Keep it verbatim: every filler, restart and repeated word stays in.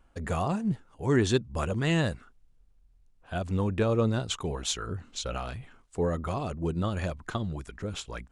A god, or is it but a man?" "Have no doubt on that score, sir," said I, "for a god would not have come with a dress like